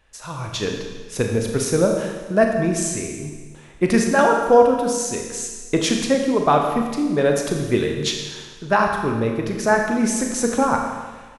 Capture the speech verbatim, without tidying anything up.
"Sergeant," said Miss Priscilla, "let me see. It is now a quarter to six. It should take you about fifteen minutes to the village. That will make it exactly six o'clock.